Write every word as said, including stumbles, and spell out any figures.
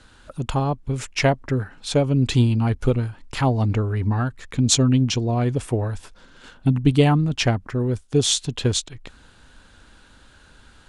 At the top of Chapter seventeen I put a calendar remark concerning July the fourth, and began the chapter with this statistic.